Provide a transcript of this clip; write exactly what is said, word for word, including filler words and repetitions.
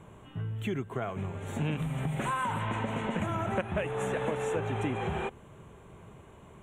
Cue the crowd noise. Mm-hmm. That was such a tease.